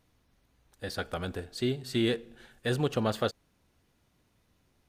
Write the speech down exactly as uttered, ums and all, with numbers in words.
Exactamente. Sí, sí, e- es mucho más fácil.